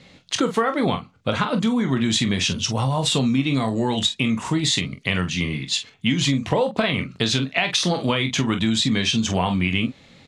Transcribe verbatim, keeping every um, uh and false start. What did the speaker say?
It's good for everyone. But how do we reduce emissions while also meeting our world's increasing energy needs? Using propane is an excellent way to reduce emissions while meeting